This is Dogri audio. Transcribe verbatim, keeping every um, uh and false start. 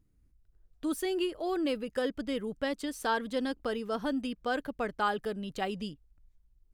तुसें गी होरनें विकल्प दे रूपै च सार्वजनक परिवहन दी परख पड़ताल करनी चाहिदी।